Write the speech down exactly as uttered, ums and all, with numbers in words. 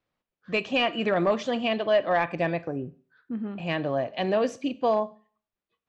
they can't either emotionally handle it or academically mm-hmm. handle it. And those people